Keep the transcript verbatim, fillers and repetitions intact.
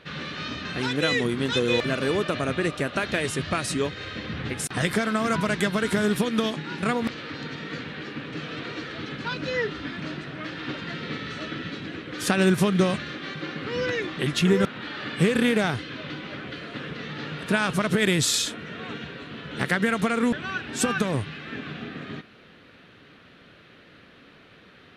Hay un gran movimiento de la rebota para Pérez, que ataca ese espacio. La dejaron ahora para que aparezca del fondo Ramón. Sale del fondo el chileno Herrera. Atrás para Pérez. La cambiaron para Ru Soto.